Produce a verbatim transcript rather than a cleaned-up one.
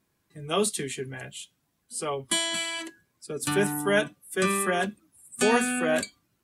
and those two should match. So, so it's fifth fret, fifth fret, fourth fret,